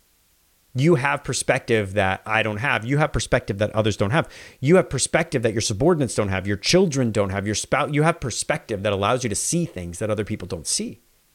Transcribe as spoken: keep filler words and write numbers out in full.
You have perspective that I don't have. You have perspective that others don't have. You have perspective that your subordinates don't have. Your children don't have. Your spouse. You have perspective that allows you to see things that other people don't see.